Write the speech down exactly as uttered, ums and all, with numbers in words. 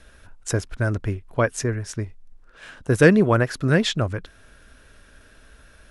says Penelope quite seriously. There's only one explanation of it.